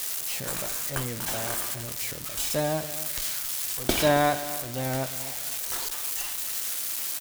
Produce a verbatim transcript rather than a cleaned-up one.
care about any of that. I don't care about that, or that, or that.